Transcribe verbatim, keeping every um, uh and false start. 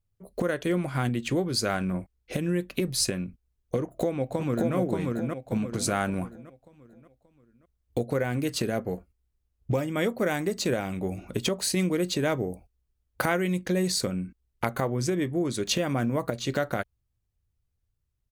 kukuratayo omuhandiiki w'obuzaano Henrik Ibsen orikukomoka omu Norway omu kuzaanwa. Okuranga ekirabo. Bwanyuma y'okuranga ekirango ekyokusingura ekirabo, Karin Clayson akabuuza ebibuuzo chairman w'akakiiko aka